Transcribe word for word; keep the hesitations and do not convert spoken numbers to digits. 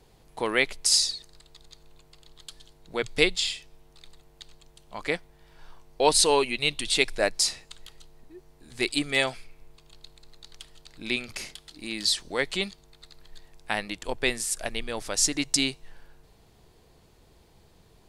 correct web page. Okay, also you need to check that the email link is working and it opens an email facility.